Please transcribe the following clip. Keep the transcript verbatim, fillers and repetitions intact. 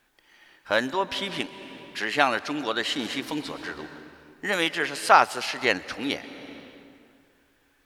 很多批评指向了中国的信息封锁制度，认为这是 SARS 事件的重演。